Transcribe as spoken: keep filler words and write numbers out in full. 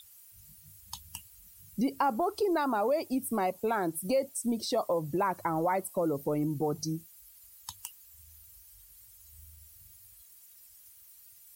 the aboki nama wey eat my plant get mixture of black and white color for im body.